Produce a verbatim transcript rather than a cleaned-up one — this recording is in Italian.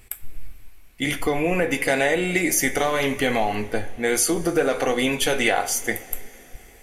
Il comune di Canelli si trova in Piemonte, nel sud della provincia di Asti.